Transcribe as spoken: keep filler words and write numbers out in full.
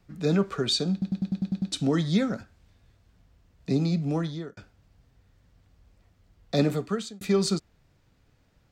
then a person needs more yira. They need more yira. And if a person feels as